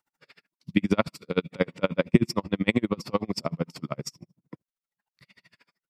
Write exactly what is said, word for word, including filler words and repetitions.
Wie gesagt, da, da, da gilt es noch eine Menge Überzeugungsarbeit zu leisten.